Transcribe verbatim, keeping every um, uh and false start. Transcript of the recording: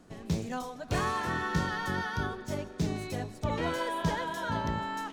Feet on the ground.